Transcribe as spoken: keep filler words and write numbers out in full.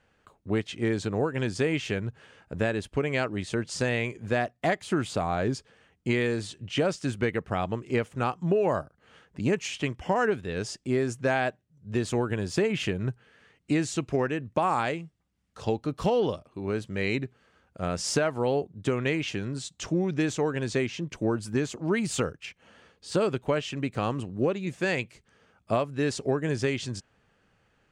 which is an organization that is putting out research saying that exercise is just as big a problem, if not more. The interesting part of this is that this organization is supported by Coca-Cola, who has made uh, several donations to this organization towards this research. So the question becomes, what do you think of this organization's